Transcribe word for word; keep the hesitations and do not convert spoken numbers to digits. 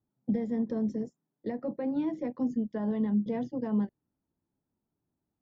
Desde entonces, la compañía se ha concentrado en ampliar su gama de productos.